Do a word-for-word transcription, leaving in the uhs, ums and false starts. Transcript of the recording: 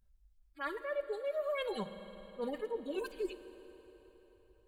তাড়াতাড়ি তুমি হয়ে গেল, তোমাকে তো বলেছি।